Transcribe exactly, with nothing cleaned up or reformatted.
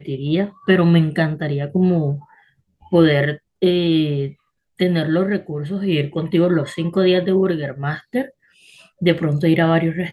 invertiría, pero me encantaría como poder eh, tener los recursos y ir contigo los cinco días de Burger Master, de pronto ir a varios restaurantes